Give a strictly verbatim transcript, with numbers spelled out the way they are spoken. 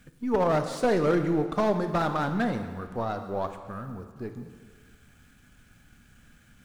If you are a sailor, you will call me by my name, replied Washburn with dignity.